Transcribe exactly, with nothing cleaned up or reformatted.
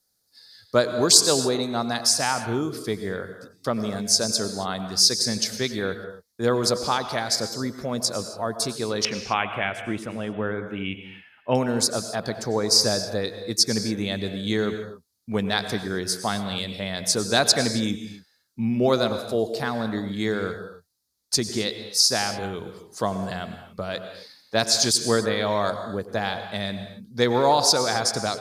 But we're still waiting on that Sabu figure from the Uncensored line, the six-inch figure. There was a podcast, a Three Points of Articulation podcast recently, where the owners of Epic Toys said that it's going to be the end of the year when that figure is finally in hand. So that's going to be more than a full calendar year to get Sabu from them. But that's just where they are with that. And they were also asked about